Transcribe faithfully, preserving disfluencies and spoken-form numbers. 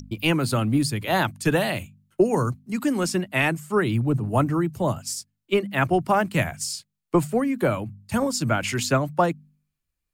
the Amazon Music app today. Or you can listen ad-free with Wondery Plus in Apple Podcasts. Before you go, tell us about yourself by